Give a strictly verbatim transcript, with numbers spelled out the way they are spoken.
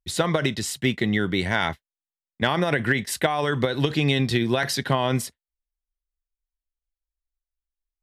somebody to speak on your behalf. Now, I'm not a Greek scholar, but looking into lexicons,